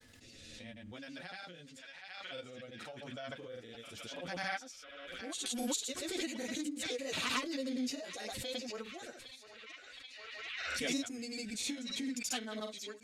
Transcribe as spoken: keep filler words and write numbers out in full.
And when that happens, that happens when it comes back to it, it's the show passes. I didn't even tell. I think what it was.